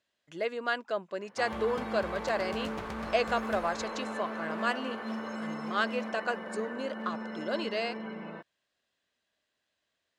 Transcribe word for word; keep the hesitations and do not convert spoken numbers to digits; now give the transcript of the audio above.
व्हडले विमान कंपनीच्या दोन कर्मचाऱ्यांनी एका प्रवाशाची फकाणां मारलीं आनी मागीर ताका जमनीर आपटिलो न्ही रे.